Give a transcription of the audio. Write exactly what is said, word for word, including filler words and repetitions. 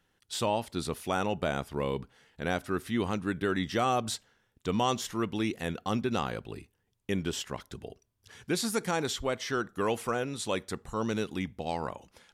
Soft as a flannel bathrobe, and after a few hundred dirty jobs, demonstrably and undeniably indestructible. This is the kind of sweatshirt girlfriends like to permanently borrow.